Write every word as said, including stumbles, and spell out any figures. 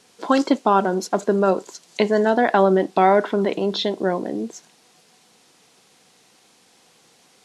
Pointed bottoms of the moats is another element borrowed from the ancient Romans.